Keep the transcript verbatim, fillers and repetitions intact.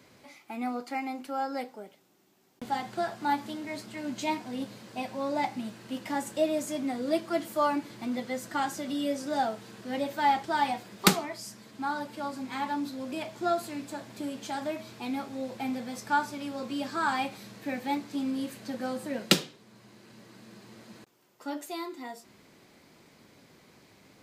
and it will turn into a liquid. If I put my fingers through gently, it will let me, because it is in a liquid form and the viscosity is low. But if I apply a force, molecules and atoms will get closer to, to each other, and it will, and the viscosity will be high, preventing me to go through. Quicksand has